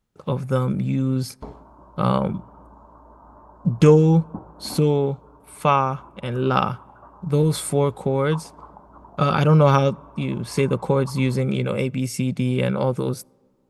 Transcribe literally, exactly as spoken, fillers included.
of them use um, do, so, fa, and la. Those four chords. Uh, I don't know how you say the chords using, you know, A, B, C, D, and all those